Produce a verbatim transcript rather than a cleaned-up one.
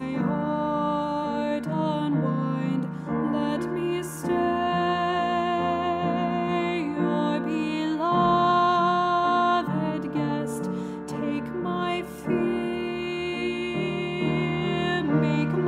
Heart unwind, let me stay, your beloved guest. Take my fear, make my